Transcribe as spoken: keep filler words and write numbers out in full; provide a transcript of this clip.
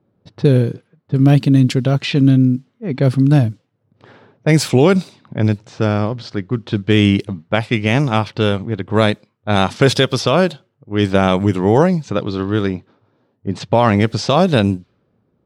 to to make an introduction and yeah, go from there. Thanks, Floyd. And it's uh, obviously good to be back again after we had a great uh, first episode with uh, with Rory. So that was a really inspiring episode. And